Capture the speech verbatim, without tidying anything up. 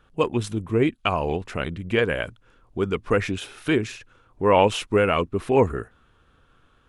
What was the great owl trying to get at when the precious fish were all spread out before her?